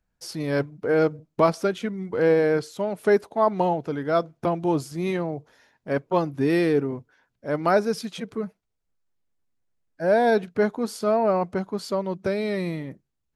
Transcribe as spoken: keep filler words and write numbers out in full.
Sim, é, é bastante é, som feito com a mão, tá ligado? Tamborzinho, é pandeiro, é mais esse tipo. É de percussão, é uma percussão, não tem.